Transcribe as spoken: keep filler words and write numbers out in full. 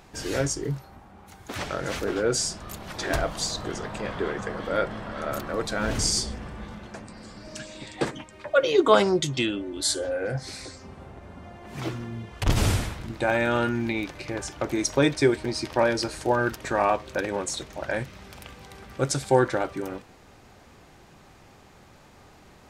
See, I see. I'm gonna play this. Taps, because I can't do anything with that. Uh, no attacks. What are you going to do, sir? Dionicus. Okay, he's played two, which means he probably has a four drop that he wants to play. What's a four drop you want to